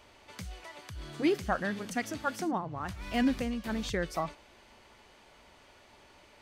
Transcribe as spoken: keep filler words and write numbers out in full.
We've partnered with Texas Parks and Wildlife and the Fannin County Sheriff's Office